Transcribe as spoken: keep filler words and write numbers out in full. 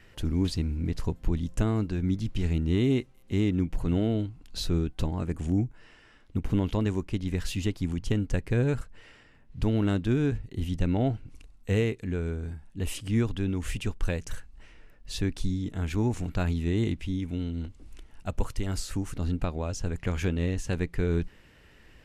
Toulouse est métropolitain de Midi-Pyrénées et nous prenons ce temps avec vous. Nous prenons le temps d'évoquer divers sujets qui vous tiennent à cœur, dont l'un d'eux, évidemment, est le, la figure de nos futurs prêtres, ceux qui un jour vont arriver et puis vont apporter un souffle dans une paroisse avec leur jeunesse, avec euh,